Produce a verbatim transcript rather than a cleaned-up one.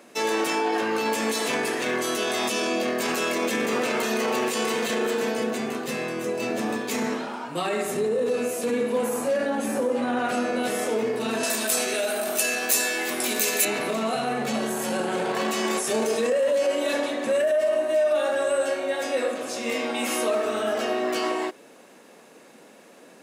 Mas eu sei você não sou nada, sou paixão que ninguém vai passar. Sou teia que perdeu a aranha, meu time só ganha.